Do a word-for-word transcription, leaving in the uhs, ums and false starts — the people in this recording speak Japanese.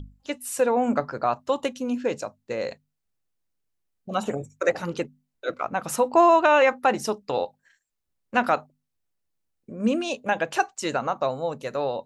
結する音楽が圧倒的に増えちゃって、話がそこで完結するか、なんかそこがやっぱりちょっと、なんか耳、なんかキャッチーだなとは思うけど、